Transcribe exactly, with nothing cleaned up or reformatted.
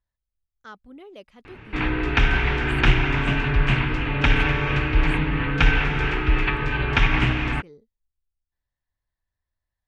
আপোনাৰ লেখাটো